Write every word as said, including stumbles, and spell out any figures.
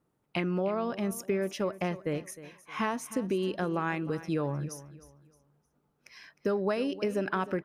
and moral and spiritual ethics has to be aligned with yours. The wait is an opportunity